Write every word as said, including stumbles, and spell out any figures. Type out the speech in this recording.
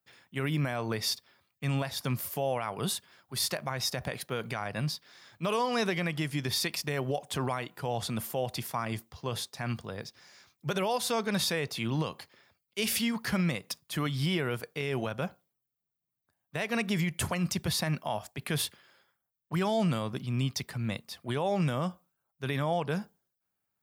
your email list in less than four hours with step-by-step expert guidance. Not only are they going to give you the six-day What to Write course and the forty-five plus templates, but they're also going to say to you, look, if you commit to a year of Aweber, they're going to give you twenty percent off, because we all know that you need to commit. We all know that in order